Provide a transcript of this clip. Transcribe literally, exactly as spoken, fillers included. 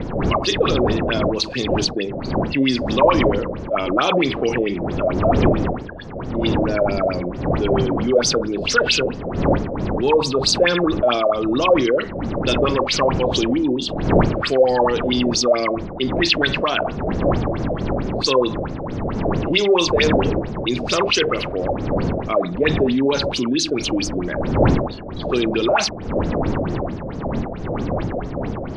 particularly uh, was interesting. His lawyer uh, lobbying for him uh, in uh, the U S administration was the same uh, lawyer that Donald Trump also used for his um, impeachment trial. So he was able, in some shape or form, uh, get the U S to listen to his demand. So in the last